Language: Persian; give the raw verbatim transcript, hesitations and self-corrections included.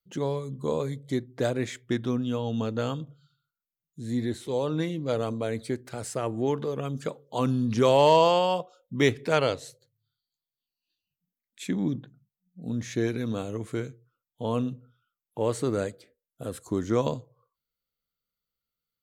جایگاهی که درش به دنیا آمدم زیر سوال نمیبرم، برای اینکه تصور دارم که آنجا بهتر است. چی بود اون شعر معروف آن قاصدک؟ از کجا؟